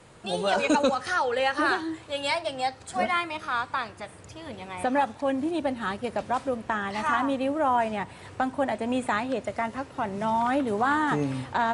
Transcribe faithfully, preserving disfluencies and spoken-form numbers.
นี่เหี่ยวอย่างกับหัวเข่าเลยอะค่ะอย่างเงี้ยอย่างเงี้ยช่วยได้ไหมคะต่างจากที่อื่นยังไงสำหรับคนที่มีปัญหาเกี่ยวกับรอบดวงตานะคะมีริ้วรอยเนี่ยบางคนอาจจะมีสาเหตุจากการพักผ่อนน้อยหรือว่า